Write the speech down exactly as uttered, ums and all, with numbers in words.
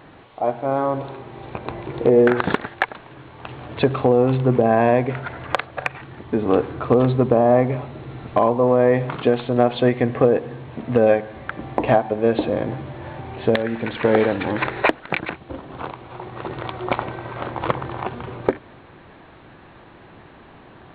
I found is to close the bag, is let, close the bag all the way, just enough so you can put the cap of this in, so you can spray it in there.